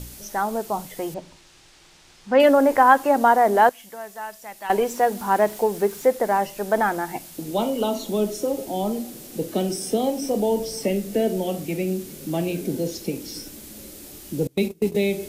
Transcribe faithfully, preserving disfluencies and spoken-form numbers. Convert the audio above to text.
इस गाँव में पहुँच गई है। वहीं उन्होंने कहा कि हमारा लक्ष्य दो हज़ार सैंतालीस तक भारत को विकसित राष्ट्र बनाना है। One last word, sir, on the concerns about center not giving money to the states. The big debate